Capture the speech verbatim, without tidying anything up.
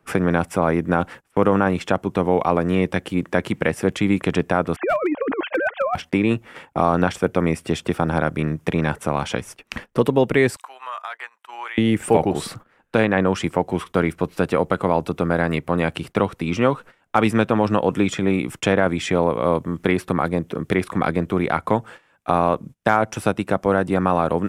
sedemnásť celá jeden v porovnaní s Čaputovou, ale nie je taký, taký presvedčivý, keďže tá dosť štyri. Na štvrtom mieste Štefan Harabín trinásť celá šesť. Toto bol prieskum agentúry Focus. Focus. To je najnovší Focus, ktorý v podstate opakoval toto meranie po nejakých troch týždňoch. Aby sme to možno odlíčili, včera vyšiel prieskum, agentú, prieskum agentúry Ako. Tá, čo sa týka poradia, mala